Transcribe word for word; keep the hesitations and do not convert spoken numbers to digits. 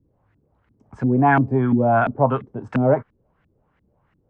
So we now do uh, a product that's direct